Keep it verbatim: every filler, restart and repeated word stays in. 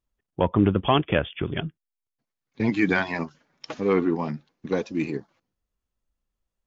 Welcome to the podcast, Julian. Thank you, Daniel. Hello, everyone. Glad to be here.